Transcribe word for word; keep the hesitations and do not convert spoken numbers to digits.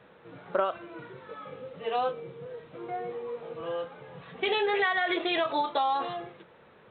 Pro. Zero. Sino nang lalali sa'yo ng kuto?